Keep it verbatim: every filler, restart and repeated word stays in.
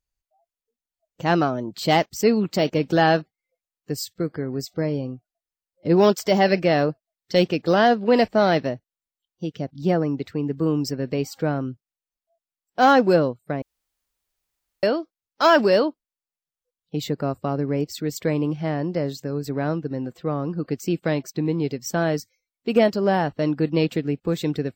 "Come on, chaps, who'll take a glove?" The spruiker was braying. "Who wants to have a go? Take a glove, win a fiver," he kept yelling between the booms of a bass drum. "I will, Frank. Will? I will." He shook off Father Ralph's restraining hand as those around them in the throng, who could see Frank's diminutive size, began to laugh and good-naturedly push him to the